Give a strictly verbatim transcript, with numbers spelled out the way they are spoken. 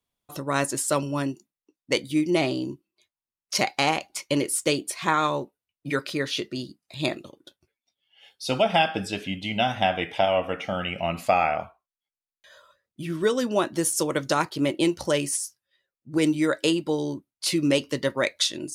authorizes someone that you name to act, and it states how your care should be handled. So what happens if you do not have a power of attorney on file? You really want this sort of document in place when you're able to make the directions.